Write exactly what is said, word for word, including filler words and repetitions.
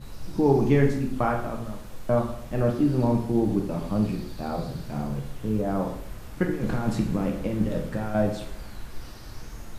Pool with guaranteed five thousand dollars, and our season-long pool with a hundred thousand dollar payout. Premium content like in-depth guides,